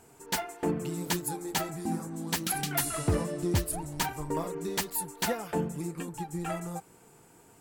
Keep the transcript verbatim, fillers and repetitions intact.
Give it to me, baby, I'm waiting. You can update me if I'm outdated. Yeah, we gon' keep it on up.